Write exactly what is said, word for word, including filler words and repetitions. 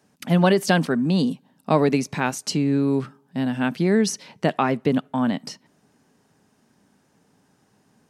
and what it's done for me over these past two and a half years that I've been on it.